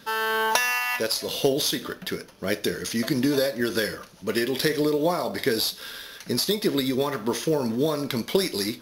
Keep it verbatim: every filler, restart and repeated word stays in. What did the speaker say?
That's the whole secret to it, right there. If you can do that, you're there. But it'll take a little while because instinctively you want to perform one completely,